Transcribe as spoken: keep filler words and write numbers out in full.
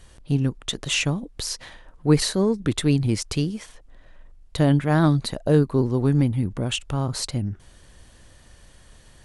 He looked at the shops, whistled between his teeth, turned round to ogle the women who brushed past him.